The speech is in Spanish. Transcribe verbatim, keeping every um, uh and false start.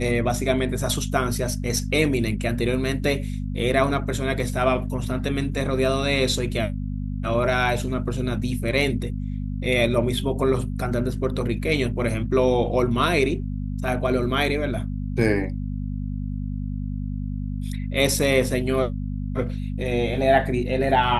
eh, básicamente esas sustancias es Eminem, que anteriormente era una persona que estaba constantemente rodeado de eso y que ahora es una persona diferente. Eh, lo mismo con los cantantes puertorriqueños, por ejemplo, Almighty, ¿sabe cuál es Almighty, verdad? Sí. Ese señor, eh, él era, cri- él era